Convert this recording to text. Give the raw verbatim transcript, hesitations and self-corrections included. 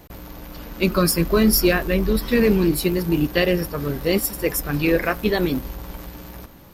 En consecuencia, la industria de municiones militares estadounidense se expandió rápidamente.